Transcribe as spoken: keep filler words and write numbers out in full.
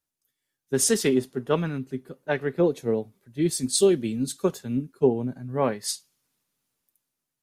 The city is predominantly agricultural, producing soybeans, cotton, corn, and rice.